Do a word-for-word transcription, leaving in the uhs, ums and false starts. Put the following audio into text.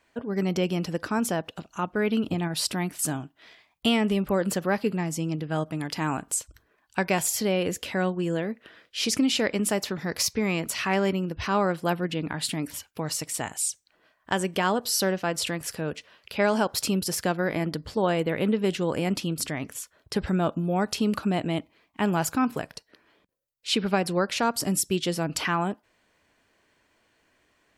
we're going to dig into the concept of operating in our strength zone and the importance of recognizing and developing our talents. Our guest today is Carol Wheeler. She's going to share insights from her experience highlighting the power of leveraging our strengths for success. As a Gallup certified strengths coach, Carol helps teams discover and deploy their individual and team strengths to promote more team commitment and less conflict. She provides workshops and speeches on talent,